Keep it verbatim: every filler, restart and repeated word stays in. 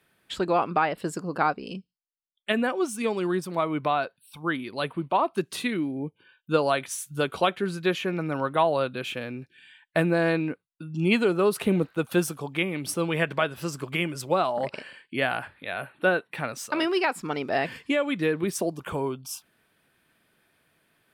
actually go out and buy a physical copy. And that was the only reason why we bought three. Like, we bought the two, the like the collector's edition and the Regala edition, and then neither of those came with the physical game, so then we had to buy the physical game as well. Right. Yeah, yeah, that kind of sucked. I mean, we got some money back. Yeah, we did. We sold the codes.